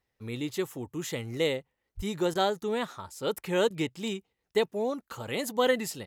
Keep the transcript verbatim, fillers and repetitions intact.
फॅमिलीचे फोटू शेणले ती गजाल तुवें हांसत खेळत घेतली तें पळोवन खरेंच बरें दिसलें.